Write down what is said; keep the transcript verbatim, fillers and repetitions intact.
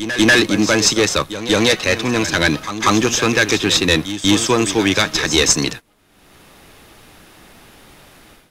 이날 임관식에서 영예 대통령상은 광주수원대학교 출신인 이수원 소위가 차지했습니다.